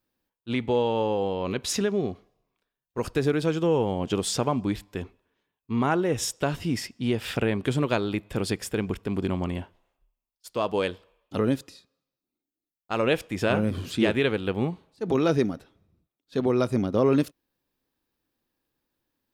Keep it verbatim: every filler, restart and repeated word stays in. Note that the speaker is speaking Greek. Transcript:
Λοιπόν, έψιλε μου, προχτές ερωτήσα και το, και το Σάββαν που ήρθε. Μάλε, Στάθης ή Εφραίμ, ποιος είναι ο καλύτερος εξτρέμ που ήρθε από την Ομονία? Στο ΑΠΟΕΛ. Αλονεύτης. Αλονεύτης, α. Αλονεύτης. Γιατί ρε πέλε μου? Σε πολλά θέματα. Σε πολλά θέματα.